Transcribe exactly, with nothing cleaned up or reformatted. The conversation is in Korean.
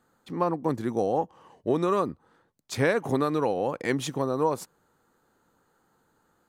십만 원권 드리고 오늘은 제 권한으로 엠씨 권한으로